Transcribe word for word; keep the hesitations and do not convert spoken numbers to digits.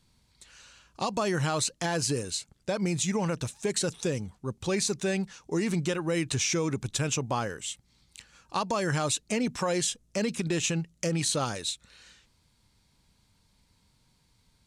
I'll buy your house as is. That means you don't have to fix a thing, replace a thing, or even get it ready to show to potential buyers. I'll buy your house any price, any condition, any size.